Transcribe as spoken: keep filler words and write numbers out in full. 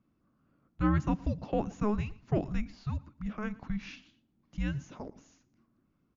There is a food court selling frog leg soup behind Christian's house.